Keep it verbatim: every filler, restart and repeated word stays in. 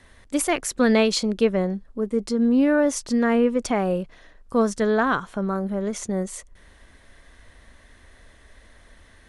This explanation, given with the demurest naivete, caused a laugh among her listeners.